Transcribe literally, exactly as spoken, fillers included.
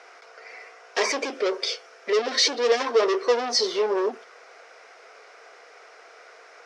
À cette époque, le marché de l'art dans les Provinces-Unies